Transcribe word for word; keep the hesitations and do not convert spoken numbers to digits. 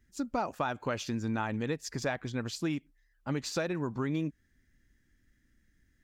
It's about five questions in nine minutes because hackers never sleep. I'm excited. We're bringing